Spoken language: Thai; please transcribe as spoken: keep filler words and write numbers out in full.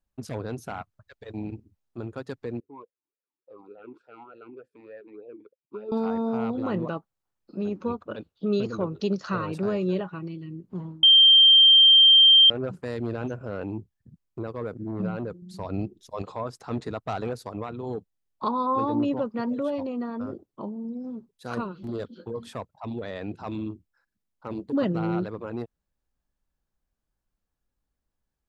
ชั้นสองชั้นสามก็จะเป็นมันก็จะเป็นพวกเอ่อร้านค้าร้านกาแฟมีให้แบบอ๋อร้านขายภาพร้านวาดเหมือนแบบมีมันพวกแบบมันมีมันจะเหมือนของกินเออขายด้ใช่ใช่วยอย่างนี้เหรอคะในนั้นอ๋อร้านกาแฟมีร้านอาหารแล้วก็แบบมีอืร้านแบบสอนมสอนคอร์สทำศิลปะแล้วก็สอนวาดรูปอ๋อมันจะมีพวกมีแบบนั้นด้วยเวิร์กช็อปในนั้นอ่าอ๋อใช่ค่ะมีแบบเวิร์กช็อปทำแหวนทำทำตุ๊เหมือน กตาอะไรประมาณนี้